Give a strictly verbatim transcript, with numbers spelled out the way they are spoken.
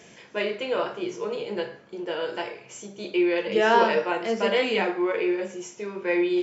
but you think about it it's only in the in the like city area that is so advanced but then their rural areas is still very